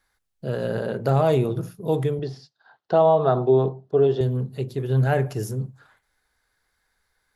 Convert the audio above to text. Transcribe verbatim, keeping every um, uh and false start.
Ee, daha iyi olur. O gün biz tamamen bu projenin ekibinin herkesin